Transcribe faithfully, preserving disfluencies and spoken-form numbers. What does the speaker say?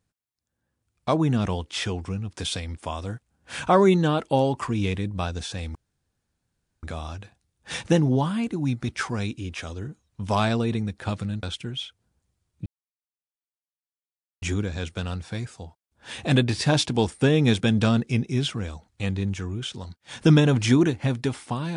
Are we not all children of the same Father? Are we not all created by the same God? Then why do we betray each other, violating the covenant ancestors? Judah has been unfaithful, and a detestable thing has been done in Israel and in Jerusalem. The men of Judah have defiled